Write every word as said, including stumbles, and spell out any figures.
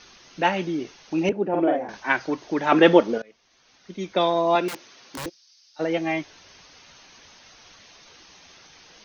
ได้ดิมึงให้กูทำอะไรอ่ะอ่ะกูกูทำได้หมดเลยพิธีกรอะไรยังไง